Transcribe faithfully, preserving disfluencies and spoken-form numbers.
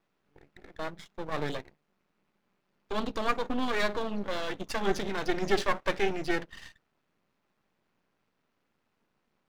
গান তো ভালোই লাগে। তো বন্ধু তোমার কখনো এরকম আহ, ইচ্ছা হয়েছে কিনা যে নিজের শখটাকেই নিজের